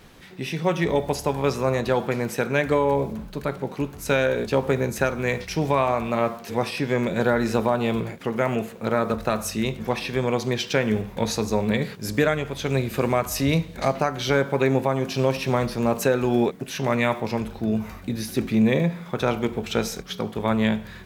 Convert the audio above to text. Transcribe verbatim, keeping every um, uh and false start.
Jeśli chodzi o podstawowe zadania działu penitencjarnego, to tak pokrótce dział penitencjarny czuwa nad właściwym realizowaniem programów readaptacji, właściwym rozmieszczeniu osadzonych, zbieraniu potrzebnych informacji, a także podejmowaniu czynności mających na celu utrzymania porządku i dyscypliny, chociażby poprzez kształtowanie